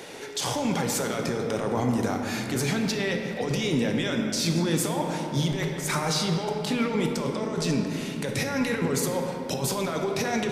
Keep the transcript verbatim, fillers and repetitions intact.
처음 발사가 되었다라고 합니다. 그래서 현재 어디에 있냐면 지구에서 이백사십억 킬로미터 떨어진, 그러니까 태양계를 벌써 벗어나고 태양계